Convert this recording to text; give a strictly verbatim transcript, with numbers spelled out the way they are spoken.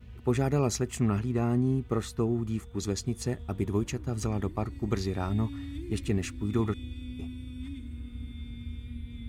Požádala slečnu na hlídání, prostou dívku z vesnice, aby dvojčata vzala do parku brzy ráno, ještě než půjdou do